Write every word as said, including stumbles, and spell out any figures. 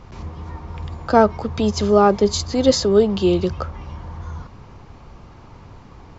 как купить влада четыре свой гелик